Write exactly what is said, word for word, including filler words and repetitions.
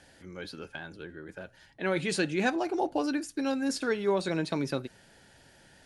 most of the fans would agree with that. Anyway, Huso, do you have like a more positive spin on this, or are you also going to tell me something?